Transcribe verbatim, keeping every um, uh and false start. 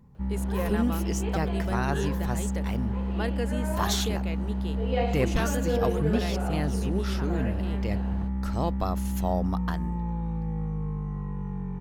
Fünf ist ja quasi fast ein Waschlapp. Der passt sich auch nicht mehr so schön der Körperform an.